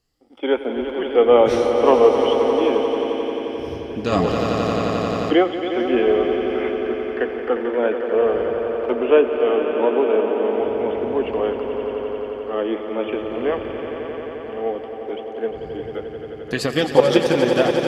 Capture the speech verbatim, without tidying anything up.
Интересная дискуссия, она ровно отлично мне. Да. В принципе, Сергей, как, как вы знаете, да, обижать два года может любой человек, если начать с нуля. Вот, то есть, в принципе, если... То есть ответ положительный, да?